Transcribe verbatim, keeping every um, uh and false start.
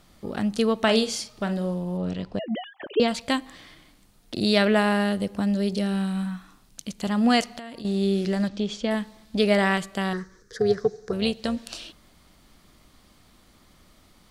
antiguo país, cuando recuerda a Briaska, y habla de cuando ella estará muerta y la noticia llegará hasta su viejo pueblito.